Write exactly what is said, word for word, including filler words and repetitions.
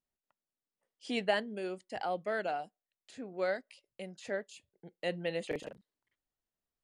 He then moved to Alberta to work in church administration.